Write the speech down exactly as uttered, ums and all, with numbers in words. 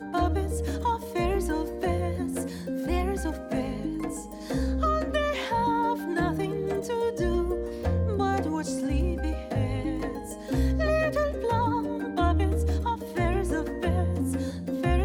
Puppets are fears of pets, fears of pets, and they have nothing to do but watch sleepy heads. Little plump puppets are fears of pets.